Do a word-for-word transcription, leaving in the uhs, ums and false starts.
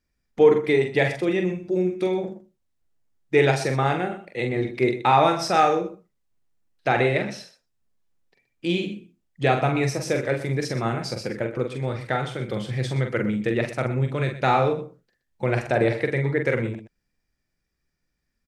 porque ya estoy en un punto de la semana en el que ha avanzado tareas y ya también se acerca el fin de semana, se acerca el próximo descanso, entonces eso me permite ya estar muy conectado con las tareas que tengo que terminar.